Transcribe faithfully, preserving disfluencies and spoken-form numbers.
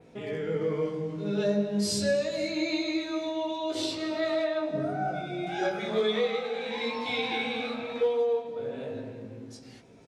You then say you'll share with me every waking moment.